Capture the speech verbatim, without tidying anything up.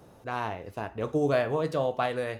ได้สัตว์เดี๋ยวกูกับพวกไอ้โจไปเลย